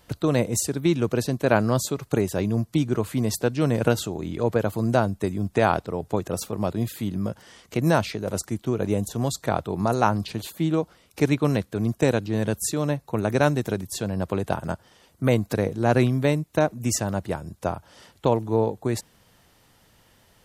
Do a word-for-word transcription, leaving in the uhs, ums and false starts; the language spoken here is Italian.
Bertone e Servillo presenteranno a sorpresa in un pigro fine stagione Rasoi, opera fondante di un teatro poi trasformato in film, che nasce dalla scrittura di Enzo Moscato ma lancia il filo che riconnette un'intera generazione con la grande tradizione napoletana, mentre la reinventa di sana pianta. Tolgo questo